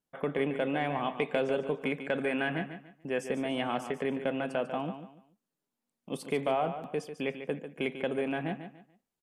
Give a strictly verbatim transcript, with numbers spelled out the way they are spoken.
को ट्रिम करना है वहां पे कर्सर को क्लिक कर देना है, जैसे मैं यहाँ से ट्रिम करना चाहता हूँ। उसके बाद स्प्लिट पे क्लिक कर देना है